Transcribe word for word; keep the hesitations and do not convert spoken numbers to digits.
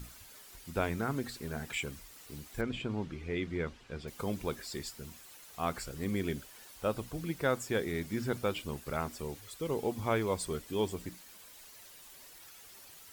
Dynamics in action. Intentional behavior as a complex system. Ak sa nemýlim, táto publikácia je dizertačnou prácou, s ktorou obhájila svoje filozofické